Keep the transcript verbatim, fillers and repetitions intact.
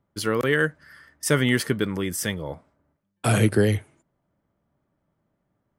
earlier, Seven Years could have been the lead single. I agree.